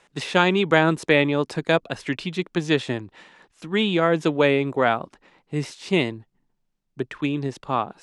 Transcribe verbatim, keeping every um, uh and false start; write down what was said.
The shiny brown spaniel took up a strategic position three yards away and growled, his chin between his paws.